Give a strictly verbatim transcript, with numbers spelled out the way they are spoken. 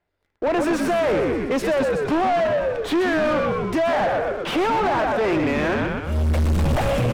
What does it say? It says put to death. Kill that thing, man.